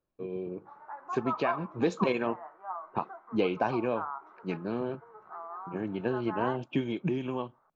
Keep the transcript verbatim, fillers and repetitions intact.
ừ, sơ mi trắng, vest đen không, thật giày tay đúng không, nhìn nó nhìn nó nhìn nó nhìn nó chuyên nghiệp điên luôn không.